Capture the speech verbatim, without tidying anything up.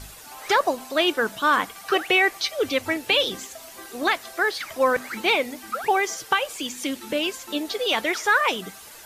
Double flavor pot could bear two different base. Let's first pour, then pour spicy soup base into the other side.